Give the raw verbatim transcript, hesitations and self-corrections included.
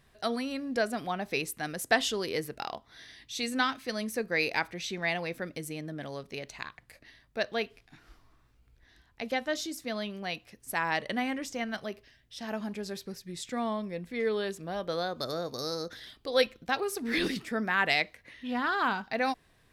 Aline doesn't want to face them, especially Isabel. She's not feeling so great after she ran away from Izzy in the middle of the attack. But, like, I get that she's feeling, like, sad. And I understand that, like, Shadowhunters are supposed to be strong and fearless, blah, blah, blah, blah, blah. But, like, that was really dramatic. Yeah. I don't